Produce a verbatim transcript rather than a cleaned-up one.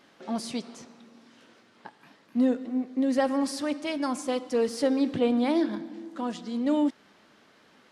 Ensuite, nous, nous avons souhaité dans cette semi-plénière, quand je dis nous,